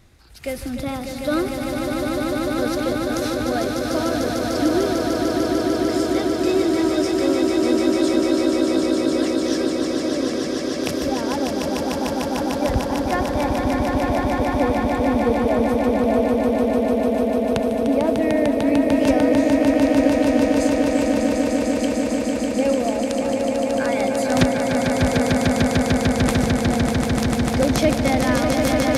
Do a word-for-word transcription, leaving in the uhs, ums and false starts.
Let's get some tasks done. Let's get check that out.